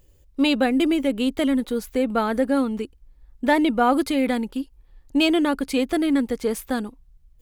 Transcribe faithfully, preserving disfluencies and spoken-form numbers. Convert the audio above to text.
మీ బండి మీద గీతలను చూస్తే బాధగా ఉంది. దాన్ని బాగుచెయ్యడానికి నేను నాకు చేతనైనంత చేస్తాను.